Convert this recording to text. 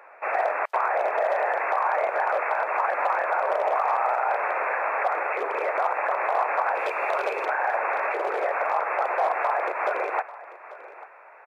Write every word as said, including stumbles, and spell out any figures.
Juliet Oscar four five Victory.